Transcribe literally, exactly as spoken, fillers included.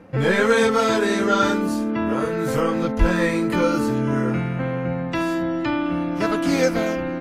Everybody runs, runs from the pain 'cause it hurts. Never give up.